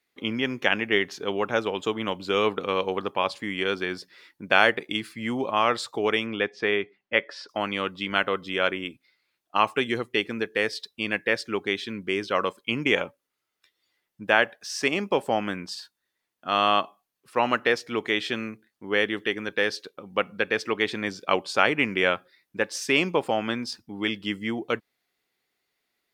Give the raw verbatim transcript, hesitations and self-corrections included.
Indian candidates, uh, what has also been observed uh, over the past few years is that if you are scoring, let's say, X on your GMAT or G R E, after you have taken the test in a test location based out of India, that same performance uh, from a test location where you've taken the test, but the test location is outside India, that same performance will give you a